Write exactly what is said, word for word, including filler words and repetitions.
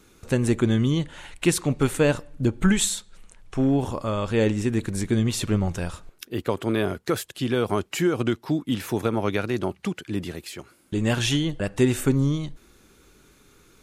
certaines économies, qu'est-ce qu'on peut faire de plus pour euh, réaliser des, des économies supplémentaires? Et quand on est un cost killer, un tueur de coûts, il faut vraiment regarder dans toutes les directions. L'énergie, la téléphonie,